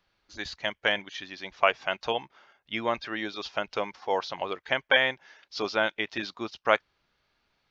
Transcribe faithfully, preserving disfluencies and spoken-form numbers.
this campaign, which is using five Phantom. You want to reuse those Phantom for some other campaign. So then it is good practice